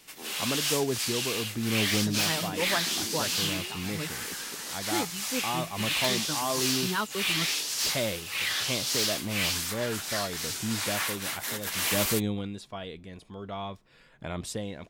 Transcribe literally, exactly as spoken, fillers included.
I'm gonna go with Gilbert Urbina winning that fight by second round submission. I got, uh, I'm gonna call him Ali Tay. Can't say that name. I'm very sorry, but he's definitely, I feel like he's definitely gonna win this fight against Muradov. And I'm saying, I'm